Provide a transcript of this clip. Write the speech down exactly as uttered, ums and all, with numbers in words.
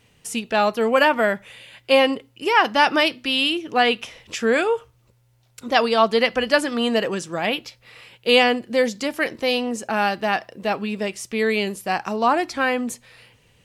seatbelt or whatever. And yeah, that might be like true that we all did it, but it doesn't mean that it was right. And there's different things uh, that, that we've experienced that a lot of times